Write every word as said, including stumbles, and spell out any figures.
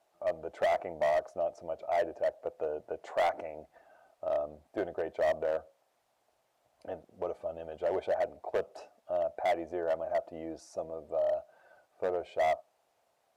of the tracking box, not so much eye detect, but the, the tracking, um, doing a great job there. And what a fun image. I wish I hadn't clipped uh, Patty's ear. I might have to use some of uh, Photoshop